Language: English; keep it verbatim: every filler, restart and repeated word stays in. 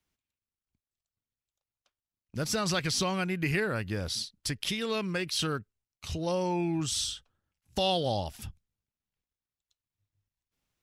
That sounds like a song I need to hear, I guess. Tequila makes her clothes fall off.